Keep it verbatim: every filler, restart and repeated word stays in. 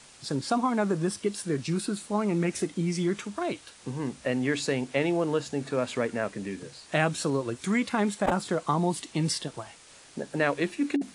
And somehow or another, this gets their juices flowing and makes it easier to write. Mm-hmm. And you're saying anyone listening to us right now can do this? Absolutely. Three times faster, almost instantly. Now, if you can